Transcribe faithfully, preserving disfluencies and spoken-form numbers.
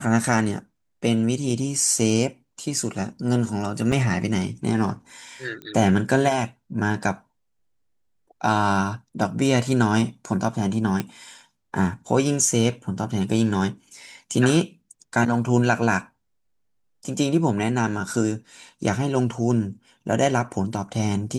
ธนาคารเนี่ยเป็นวิธีที่เซฟที่สุดแล้วเงินของเราจะไม่หายไปไหนแน่นอนอืมอืมแต่มันก็แลกมากับอ่าดอกเบี้ยที่น้อยผลตอบแทนที่น้อยอ่าเพราะยิ่งเซฟผลตอบแทนก็ยิ่งน้อยทีนี้ครับการลงทุนหลักๆจริงๆที่ผมแนะนำอ่ะคืออยากให้ลงทุนแล้วได้รับผลตอบแทนที่